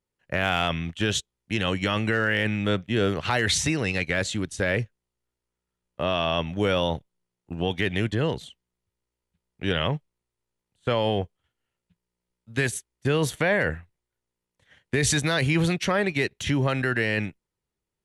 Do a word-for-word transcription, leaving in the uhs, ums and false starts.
Um, just, you know, younger and uh, you know, higher ceiling, I guess you would say, um, will will get new deals. You know, so this deal's fair. This is not. He wasn't trying to get two hundred